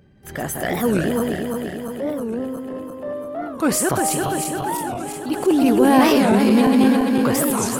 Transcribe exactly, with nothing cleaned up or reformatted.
بودكاست الهوية، قصتي لكل واحد من قصة.